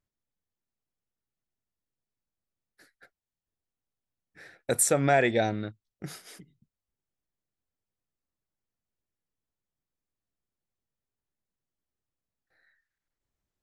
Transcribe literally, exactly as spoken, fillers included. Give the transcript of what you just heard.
That's American.